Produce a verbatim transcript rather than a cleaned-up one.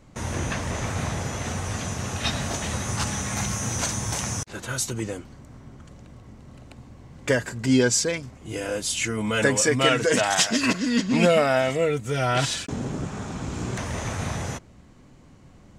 That has to be them. Quer que guia assim? Yeah, that's true, mano. Tem que ser Marta. Não, Marta.